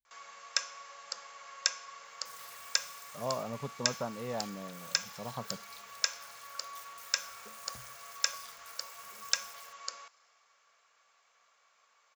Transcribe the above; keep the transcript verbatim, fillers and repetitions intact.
اه انا كنت مثلا ايه يعني، بصراحه كانت